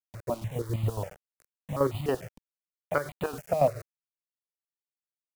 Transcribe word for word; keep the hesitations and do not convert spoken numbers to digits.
one thousand. Now here factor R